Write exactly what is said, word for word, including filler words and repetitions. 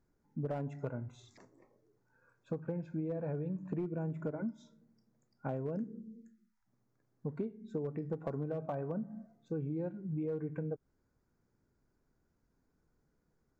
branch currents. So friends, we are having three branch currents, I one. Okay, so what is the formula of I one? So here we have written the